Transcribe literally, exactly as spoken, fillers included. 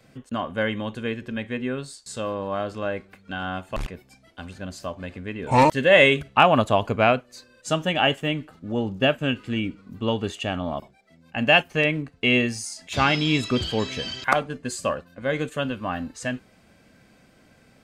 not very motivated to make videos, so I was like, nah, fuck it. I'm just gonna stop making videos. Huh? Today, I want to talk about something I think will definitely blow this channel up. And that thing is Chinese good fortune. How did this start? A very good friend of mine sent